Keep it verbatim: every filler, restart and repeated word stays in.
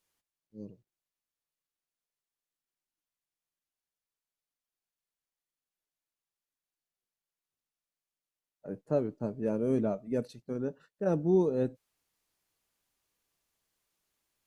Doğru. Evet, tabii tabii yani öyle abi. Gerçekten öyle. Yani bu e,